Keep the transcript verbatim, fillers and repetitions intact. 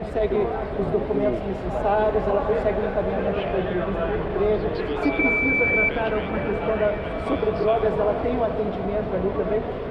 Consegue os documentos necessários, ela consegue o encaminhamento para a entrevista de emprego. Se precisa tratar alguma questão da, sobre drogas, ela tem um atendimento ali também.